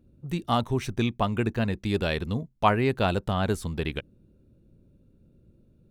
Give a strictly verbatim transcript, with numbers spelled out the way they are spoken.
the ആഘോഷത്തിൽ പങ്കെടുക്കാനെത്തിയതായിരുന്നു പഴയകാല താരസുന്ദരികൾ